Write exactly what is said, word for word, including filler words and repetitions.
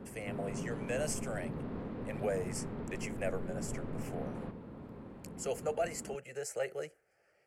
families, you're ministering in ways that you've never ministered before. So if nobody's told you this lately,